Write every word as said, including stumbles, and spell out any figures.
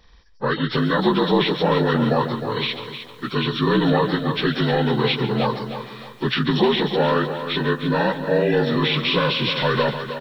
Right? You can never diversify away market risk, because if you're in the market, you're taking on the risk of the market. But you diversify so that not all of your success is tied up